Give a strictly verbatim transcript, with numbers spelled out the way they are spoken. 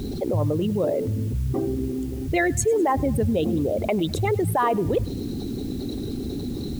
it normally would. There are two methods of making it, and we can't decide which